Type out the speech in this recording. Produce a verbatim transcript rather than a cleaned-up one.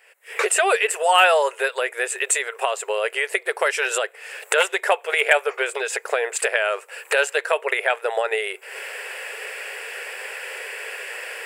It's so it's wild that like this it's even possible. Like you think the question is like, does the company have the business it claims to have? Does the company have the money?